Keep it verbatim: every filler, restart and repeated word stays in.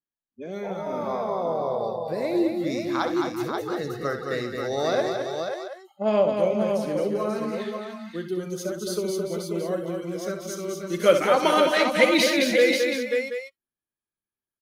Yeah. Oh, baby, how you doing, birthday boy? Oh, Gomez, you know why we're doing this episode? What we are doing this episode? Because I'm on vacation, baby.